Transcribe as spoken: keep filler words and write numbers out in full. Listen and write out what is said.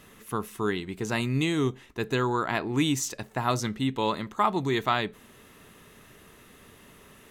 for free, because I knew that there were at least a thousand people, and probably if I